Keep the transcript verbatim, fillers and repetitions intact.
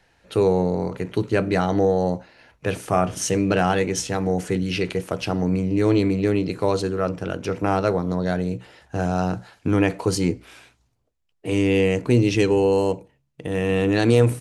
che tutti abbiamo per far sembrare che siamo felici e che facciamo milioni e milioni di cose durante la giornata, quando magari eh, non è così. E quindi dicevo, eh, nella mia